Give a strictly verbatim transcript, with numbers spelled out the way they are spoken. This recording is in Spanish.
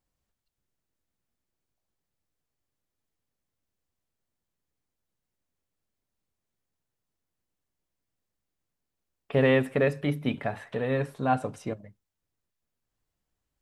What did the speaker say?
¿Querés, querés pisticas? ¿Querés las opciones?